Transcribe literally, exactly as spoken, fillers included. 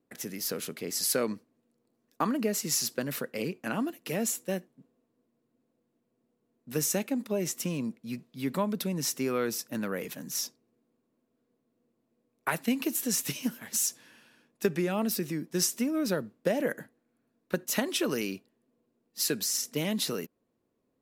to these social cases. So I'm going to guess he's suspended for eight, and I'm going to guess that the second place team, you, you're going between the Steelers and the Ravens. I think it's the Steelers. To be honest with you, the Steelers are better, potentially, substantially